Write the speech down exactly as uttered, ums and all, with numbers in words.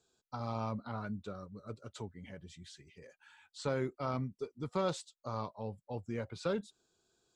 um, and uh, a, a talking head, as you see here. So um, the, the first uh, of, of the episodes